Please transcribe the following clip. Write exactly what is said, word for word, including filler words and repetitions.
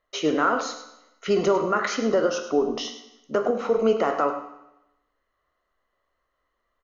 addicionals fins a un màxim de dos punts, de conformitat al